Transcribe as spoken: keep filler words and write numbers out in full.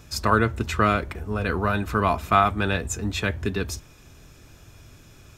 Start up the truck, let it run for about five minutes and check the dips.